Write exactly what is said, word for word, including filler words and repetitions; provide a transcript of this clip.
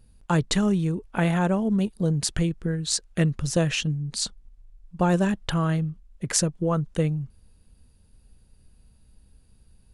I tell you, I had all Maitland's papers and possessions by that time, except one thing.